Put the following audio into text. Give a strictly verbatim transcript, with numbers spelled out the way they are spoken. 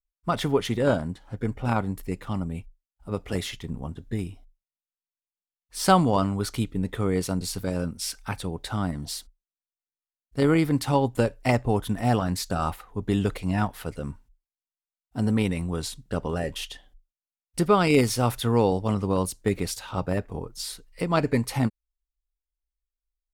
Much of what she'd earned had been ploughed into the economy of a place she didn't want to be. Someone was keeping the couriers under surveillance at all times. They were even told that airport and airline staff would be looking out for them. And the meaning was double-edged. Dubai is, after all, one of the world's biggest hub airports. It might have been tempting